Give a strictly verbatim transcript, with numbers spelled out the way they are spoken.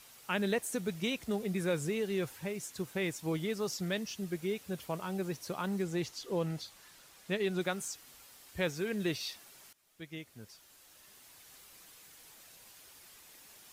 eine letzte Begegnung in dieser Serie Face to Face, wo Jesus Menschen begegnet von Angesicht zu Angesicht und ja, ihnen so ganz persönlich begegnet.